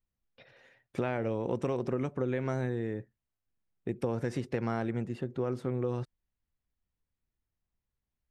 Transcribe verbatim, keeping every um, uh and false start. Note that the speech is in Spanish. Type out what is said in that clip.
Claro, otro, otro de los problemas de, de todo este sistema alimenticio actual son los